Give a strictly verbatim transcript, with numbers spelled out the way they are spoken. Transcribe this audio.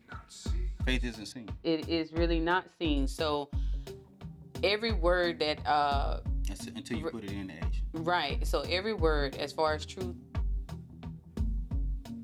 Faith isn't seen. It is really not seen. So every word that uh, That's until you put it into action. Right. So every word, as far as truth,